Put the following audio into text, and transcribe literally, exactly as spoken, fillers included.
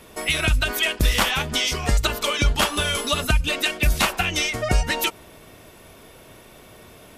И разноцветные огни, с тоской любовную в глазах глядят мне вслед они.